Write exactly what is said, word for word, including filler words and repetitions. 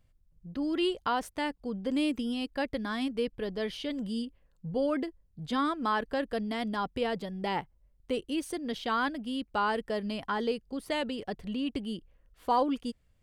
दूरी आस्तै कुद्दने दियें घटनाएं दे प्रदर्शन गी बोर्ड जां मार्कर कन्नै नापेआ जंदा ऐ, ते इस नशान गी पार करने आह्‌ले कुसै बी एथलीट गी फाउल की